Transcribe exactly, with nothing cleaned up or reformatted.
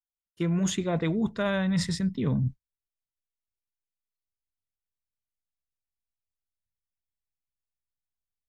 ¿Qué música te gusta en ese sentido?